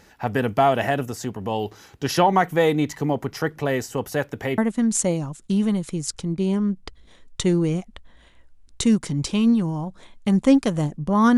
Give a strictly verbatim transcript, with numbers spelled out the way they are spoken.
have been about ahead of the Super Bowl. Does Sean McVay need to come up with trick plays to upset the Patriots? Part of himself, even if he's condemned to it, to continual, and think of that blonde